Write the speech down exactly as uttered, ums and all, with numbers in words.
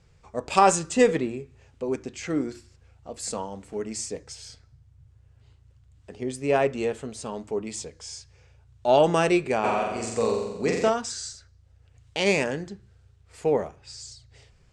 or positivity, but with the truth of Psalm forty-six. And here's the idea from Psalm forty-six. Almighty God is both with us and for us.